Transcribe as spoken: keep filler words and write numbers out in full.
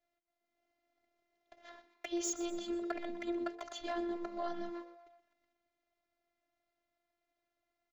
Песня Димка, любимка, Татьяна Буланова.